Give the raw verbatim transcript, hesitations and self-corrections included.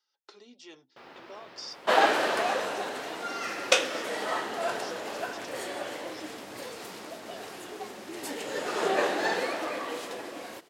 Collegium embarks.